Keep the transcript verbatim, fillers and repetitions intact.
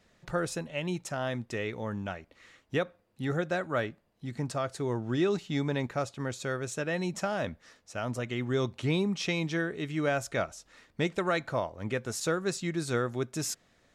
person anytime, day or night. Yep, you heard that right. You can talk to a real human in customer service at any time. Sounds like a real game changer if you ask us. Make the right call and get the service you deserve with Discover.